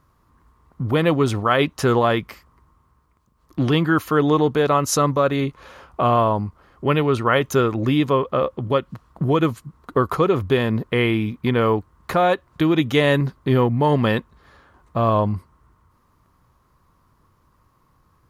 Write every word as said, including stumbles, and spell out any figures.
when it was right to like linger for a little bit on somebody, um, when it was right to leave a, a what would have or could have been a, you know, cut, do it again, you know, moment. Um,